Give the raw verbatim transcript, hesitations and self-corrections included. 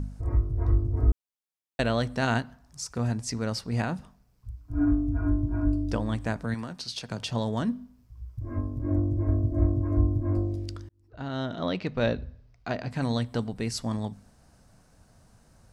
I like that. Let's go ahead and see what else we have. Don't like that very much. Let's check out cello one. Uh, I like it, but I, I kind of like double bass one a little